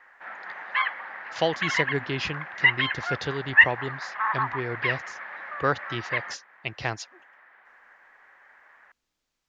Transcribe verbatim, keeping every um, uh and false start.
Faulty segregation can lead to fertility problems, embryo deaths, birth defects, and cancer.